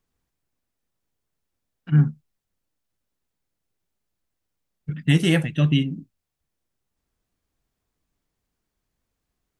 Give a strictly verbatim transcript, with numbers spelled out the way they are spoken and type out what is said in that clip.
Ừ. Thế thì em phải cho tí.